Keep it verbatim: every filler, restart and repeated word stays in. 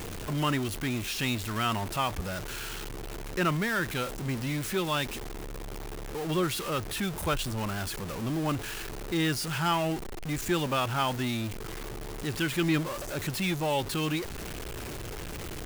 money was being exchanged around on top of that. In America, I mean, do you feel like, well, there's uh, two questions I want to ask for, though. Number one is, how do you feel about how the, if there's going to be a, a continued volatility